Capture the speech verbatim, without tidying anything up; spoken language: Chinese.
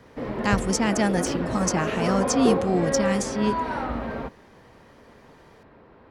大幅下降的情况下，还要进一步加息。